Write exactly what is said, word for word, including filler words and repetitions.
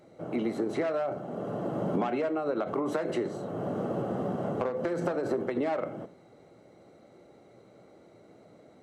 y licenciada Mariana de la Cruz Sánchez. Protesta desempeñar